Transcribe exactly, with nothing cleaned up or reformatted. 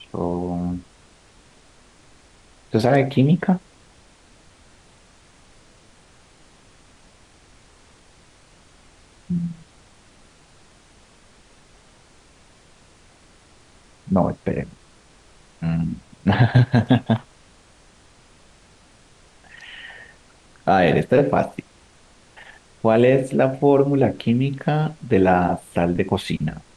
Son... ¿Tú sabes química? No, espere. Mm. A ver, esto es fácil. ¿Cuál es la fórmula química de la sal de cocina?